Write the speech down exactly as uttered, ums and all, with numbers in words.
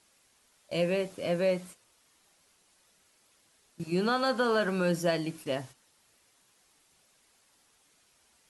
Evet, evet. Yunan adaları mı özellikle?